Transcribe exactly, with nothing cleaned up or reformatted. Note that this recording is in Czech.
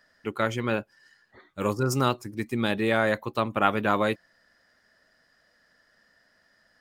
dokážeme rozeznat, kdy ty média jako tam právě dávají